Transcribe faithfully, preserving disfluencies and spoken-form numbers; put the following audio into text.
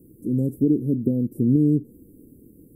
And that's what it had done to me.